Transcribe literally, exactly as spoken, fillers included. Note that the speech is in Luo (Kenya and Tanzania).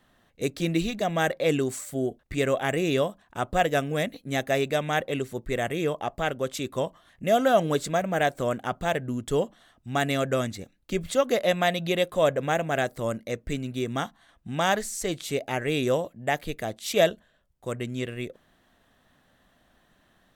E kind higa mar elufu piero ariyo apar gang'wen nyaka higa mar elufu piero ariyo apar gochiko, ne oloyo ng'wech mar marathon apar duto mane odonje. Kipchoge ema nigi rekod mar marathon e piny ngima mar seche ariyo dakika achiel kod nyiriri